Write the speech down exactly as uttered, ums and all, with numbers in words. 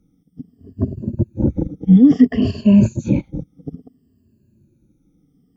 Музыка счастья.